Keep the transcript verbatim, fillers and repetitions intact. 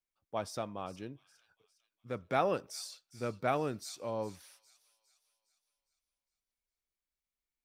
by some margin. The balance, the balance of